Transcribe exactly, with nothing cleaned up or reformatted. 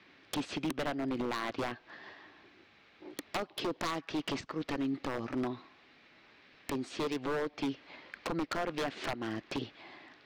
che si vibrano nell'aria, occhi opachi che scrutano intorno, pensieri vuoti come corvi affamati,